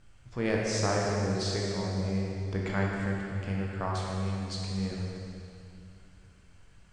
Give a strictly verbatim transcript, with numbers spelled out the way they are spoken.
Hopefully at sight of the signal I made, the kind Frenchman came across from me in his canoe.